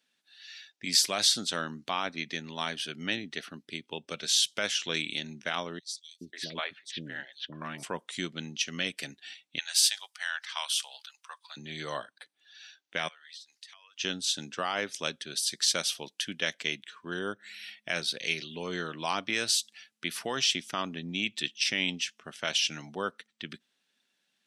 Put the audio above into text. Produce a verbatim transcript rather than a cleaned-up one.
These lessons are embodied in the lives of many different people, but especially in Valerie's life experience growing Afro-Cuban Jamaican in a single-parent household in Brooklyn, New York. Valerie's intelligence and drive led to a successful two-decade career as a lawyer lobbyist before she found a need to change profession and work to become